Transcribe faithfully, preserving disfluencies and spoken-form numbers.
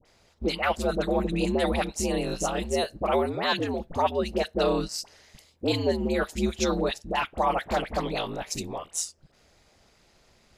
they announced that they're going to be in there. We haven't seen any of the signs yet, but I would imagine we'll probably get those in the near future with that product kind of coming out in the next few months.